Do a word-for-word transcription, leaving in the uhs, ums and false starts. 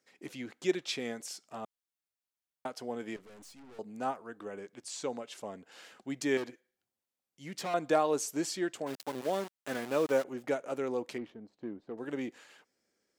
If you get a chance um, out to one of the events, you will not regret it. It's so much fun. We did Utah and Dallas this year, twenty twenty-one, and I know that we've got other locations too. So we're going to be